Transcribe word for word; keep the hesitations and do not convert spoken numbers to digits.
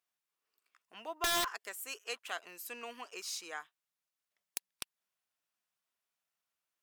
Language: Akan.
Mbobaa akɛse atwa nsu no ho ahyia.